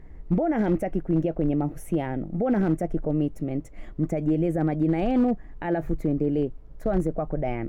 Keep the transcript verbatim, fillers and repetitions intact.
Mbona hamtaki kuingia kwenye mahusiano? Mbona hamtaki commitment? Mtajieleza majina yenu alafu tuendelee. Tuanze kwako Diana.